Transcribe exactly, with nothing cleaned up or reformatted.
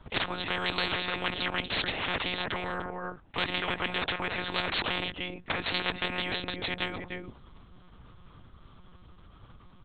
It was very late when he reached Hatty's door, but he opened it with his latchkey, as he had been used to do.